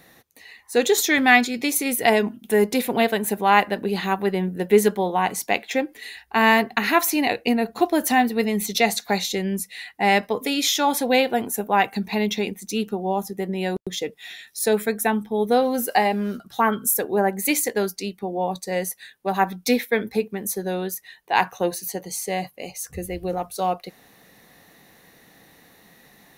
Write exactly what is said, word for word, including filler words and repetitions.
So just to remind you, this is um, the different wavelengths of light that we have within the visible light spectrum. And I have seen it in a couple of times within suggest questions, uh, but these shorter wavelengths of light can penetrate into deeper water within the ocean. So for example, those um, plants that will exist at those deeper waters will have different pigments to those that are closer to the surface, because they will absorb different